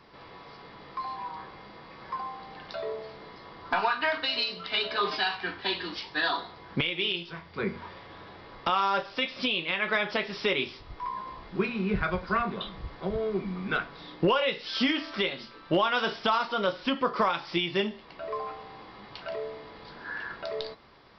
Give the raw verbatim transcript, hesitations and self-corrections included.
I wonder if they need Pecos after Pecos Bill. Maybe. Exactly. Uh, sixteen, Anagram, Texas Cities. We have a problem. Oh, nuts. What is Houston? One of the stops on the Supercross season.